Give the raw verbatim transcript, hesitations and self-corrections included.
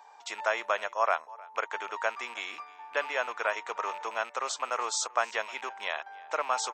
dicintai banyak orang, berkedudukan tinggi, dan dianugerahi keberuntungan terus-menerus sepanjang hidupnya, termasuk